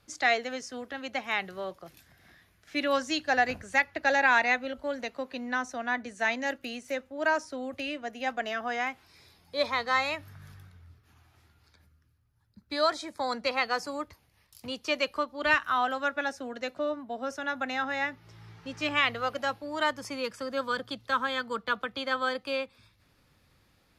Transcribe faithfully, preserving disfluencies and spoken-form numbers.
style they which suit with hand work फिरोजी colour exact colour आ रहा बिल्कुल देखो कितना सोहना डिजाइनर पीस है पूरा सूट ही वधिया बनया होया है ये हैगा है प्योर शिफोन ते हैगा सूट नीचे देखो पूरा ऑल ओवर पहला सूट देखो बहुत सोहना बनया होया है नीचे हैंडवर्क का पूरा तुसी देख सकते हो वर्क किया होया गोटा पट्टी का वर्क है